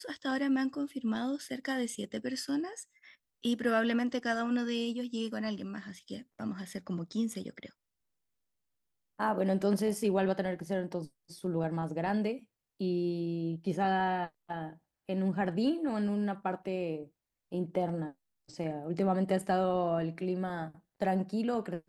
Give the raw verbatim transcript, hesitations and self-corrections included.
hasta ahora me han confirmado cerca de siete personas y probablemente cada uno de ellos llegue con alguien más, así que vamos a hacer como quince, yo creo. Ah, bueno, entonces igual va a tener que ser entonces un lugar más grande y quizá ah, en un jardín o en una parte interna. O sea, últimamente ha estado el clima tranquilo, ¿crees